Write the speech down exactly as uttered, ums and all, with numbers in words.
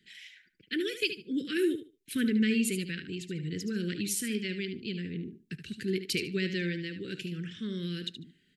And I think what I find amazing about these women as well, like you say, they're in, you know, in apocalyptic weather and they're working on hard